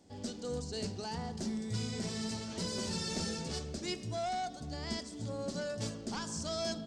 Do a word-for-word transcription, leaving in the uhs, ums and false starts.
The door said glad to you. Before the dance was over, I saw him